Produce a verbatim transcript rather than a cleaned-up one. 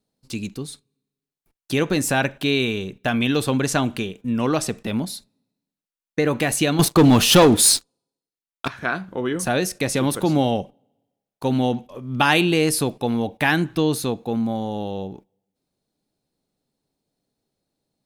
chiquitos. Quiero pensar que también los hombres, aunque no lo aceptemos, pero que hacíamos como shows. Ajá, obvio. ¿Sabes? Que hacíamos Super como, como bailes o como cantos o como...